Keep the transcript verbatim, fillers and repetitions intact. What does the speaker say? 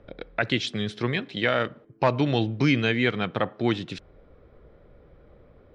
отечественный инструмент, я подумал бы, наверное, про Positive